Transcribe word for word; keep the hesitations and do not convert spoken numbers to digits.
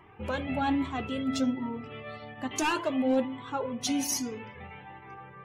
Banwan hadin jum'u, kata kamod ha'u Jisu.